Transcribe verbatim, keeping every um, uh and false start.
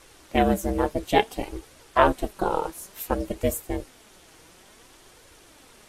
There was another jetting out of gas from the distant